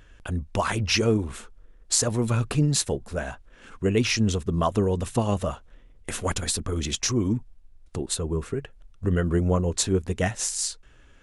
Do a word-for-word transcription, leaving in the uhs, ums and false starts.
And by Jove, several of her kinsfolk there, relations of the mother or the father, if what I suppose is true, thought Sir Wilfrid, remembering one or two of the guests.